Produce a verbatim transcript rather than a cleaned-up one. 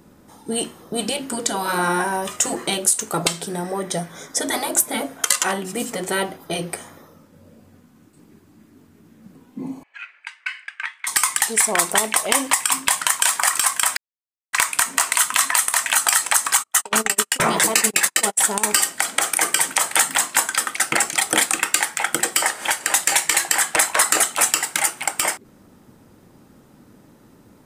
we we did put our two eggs tukabaki na moja. So the next step, I'll beat the third egg. This is our third egg.